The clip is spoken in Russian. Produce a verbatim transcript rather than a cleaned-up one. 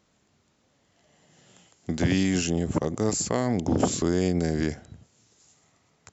движнев о гасан гусейнове